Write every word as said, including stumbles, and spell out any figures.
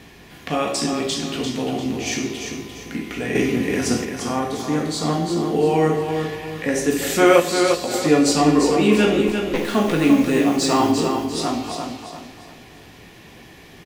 parts in which the trombone should, should be played as a part of the ensemble, or as the first of the ensemble, or even, even accompanying the ensemble somehow.